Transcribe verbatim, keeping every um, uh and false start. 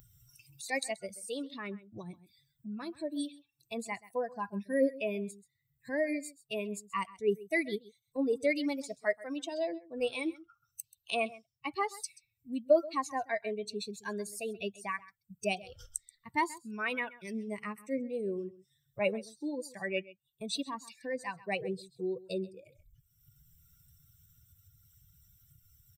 starts at the same time when my party ends at four o'clock and hers ends, hers ends at three thirty, only thirty minutes apart from each other when they end. And I passed, we both passed out our invitations on the same exact day. I passed mine out in the afternoon, right when school started, and she passed hers out right when school ended.